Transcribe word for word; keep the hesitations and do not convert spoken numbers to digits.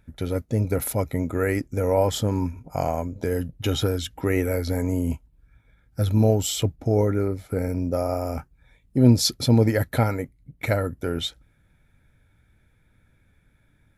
Because I think they're fucking great. They're awesome. Um, they're just as great as any, as most supportive, and uh, even some of the iconic characters.